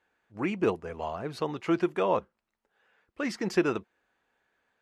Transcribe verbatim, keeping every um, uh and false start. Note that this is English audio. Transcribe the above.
rebuild their lives on the truth of God. Please consider the